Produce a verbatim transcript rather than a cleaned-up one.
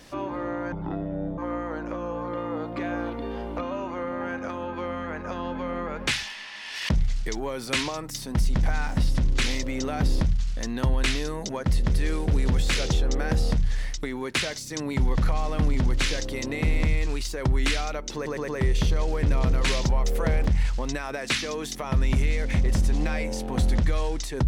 Over and over and over again, over and over and over again. It was a month since he passed, maybe less, and no one knew what to do. We were such a mess. We were texting, we were calling, we were checking in. We said we ought to play, play a show in honor of our friend. Well, now that show's finally here. It's tonight, supposed to go to